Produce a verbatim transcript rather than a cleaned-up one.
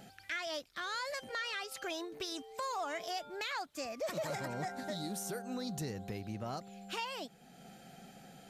I ate all of my ice cream before it melted. Oh, you certainly did, Baby Bop. Hey!